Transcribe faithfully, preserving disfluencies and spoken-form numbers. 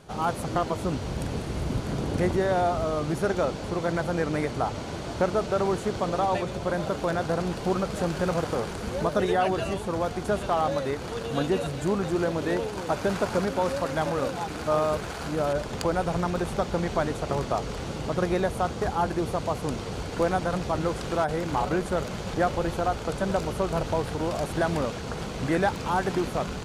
आज सकाळपासून हे जे विसर्ग सुरू करण्याचा निर्णय घेतला. तर तर दरवर्षी पंधरा ऑगस्टपर्यंत कोयना धरण पूर्ण क्षमतेनं भरतं. मात्र यावर्षी सुरुवातीच्याच काळामध्ये म्हणजेच जून जुलैमध्ये अत्यंत कमी पाऊस पडल्यामुळं कोयना धरणामध्ये सुद्धा कमी पाणीसाठा होता. मात्र गेल्या सात ते आठ दिवसापासून कोयना धरण पाणलोट आहे. महाबळेश्वर या परिसरात प्रचंड मुसळधार पाऊस सुरू असल्यामुळं गेल्या आठ दिवसात